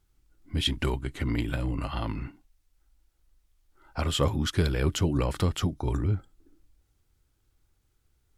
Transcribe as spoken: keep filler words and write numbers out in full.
med sin dukke Camilla under armen. Har du så husket at lave to lofter og to gulve?